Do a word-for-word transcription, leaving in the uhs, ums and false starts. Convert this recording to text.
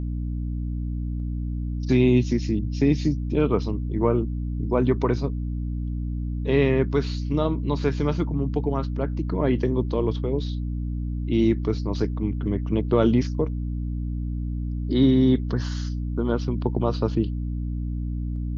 Sí, sí, sí, sí, sí, tienes razón. Igual, igual yo por eso. Eh, pues no, no sé, se me hace como un poco más práctico. Ahí tengo todos los juegos y pues no sé, como que me conecto al Discord y pues se me hace un poco más fácil.